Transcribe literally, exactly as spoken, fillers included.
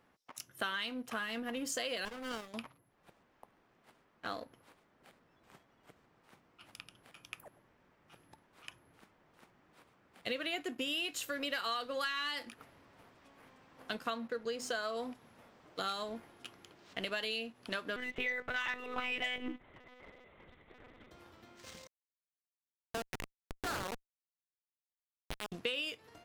Thyme? Time? How do you say it? I don't know. Help. Anybody at the beach for me to ogle at? Uncomfortably so. Low. Anybody? Nope, nobody's here, but I'm waiting. Bait